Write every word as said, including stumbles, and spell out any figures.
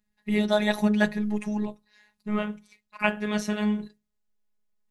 يقدر ياخد لك البطولة. تمام. حد مثلا